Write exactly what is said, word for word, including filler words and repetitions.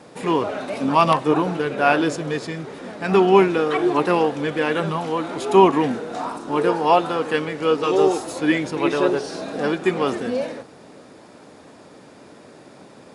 Floor in one of the room, that dialysis machine and the old uh, whatever, maybe I don't know, old store room, whatever, all the chemicals or the syringes or whatever, that everything was there.